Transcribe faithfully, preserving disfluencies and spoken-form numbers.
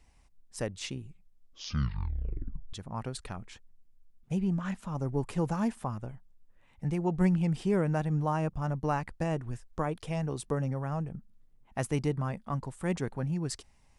said she. Of Otto's couch. Maybe my father will kill thy father, and they will bring him here and let him lie upon a black bed with bright candles burning around him, as they did my Uncle Frederick when he was killed.